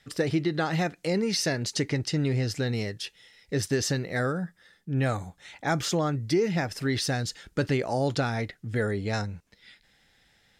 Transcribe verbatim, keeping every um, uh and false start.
that he did not have any sons to continue his lineage. Is this an error? No. Absalom did have three sons, but they all died very young.